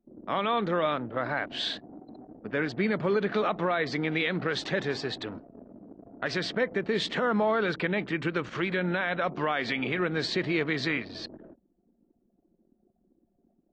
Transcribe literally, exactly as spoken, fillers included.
On Onderon, perhaps. But there has been a political uprising in the Empress Teta system. I suspect that this turmoil is connected to the Frida Nad uprising here in the city of Iziz.